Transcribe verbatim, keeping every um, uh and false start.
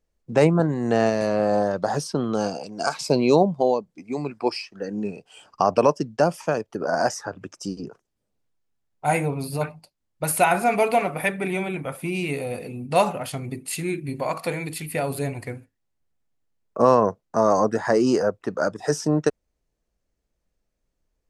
دايما آه، بحس ان ان احسن يوم هو يوم البوش، لان عضلات الدفع بتبقى اسهل بكتير. ايوه بالظبط. بس عادة برضو انا بحب اليوم اللي بيبقى فيه آه، الظهر، عشان بتشيل، بيبقى اكتر يوم بتشيل فيه اوزان وكده. اه اه آه، دي حقيقة، بتبقى بتحس ان انت